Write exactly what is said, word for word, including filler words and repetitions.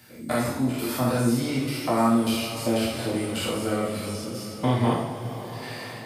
ganz gut Fantasie, Spanisch, slash Italienisch, also sehr, das ist. Aha.